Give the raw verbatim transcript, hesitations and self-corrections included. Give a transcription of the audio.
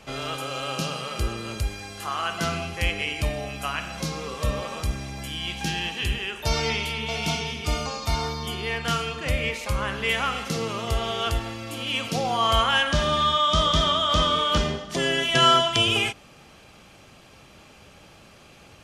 他能给勇敢者以智慧，也能给善良者以欢乐。只要你